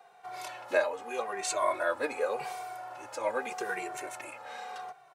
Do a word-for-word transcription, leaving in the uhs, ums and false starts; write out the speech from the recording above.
Now, as we already saw in our video, it's already thirty and fifty.